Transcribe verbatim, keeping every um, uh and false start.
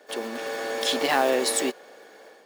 좀 기대할 수 있